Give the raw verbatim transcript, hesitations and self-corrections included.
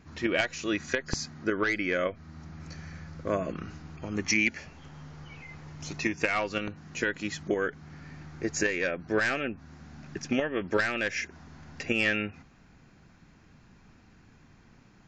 to actually fix the radio um, on the Jeep. It's a two thousand Cherokee Sport. It's a uh, brown and it's more of a brownish tan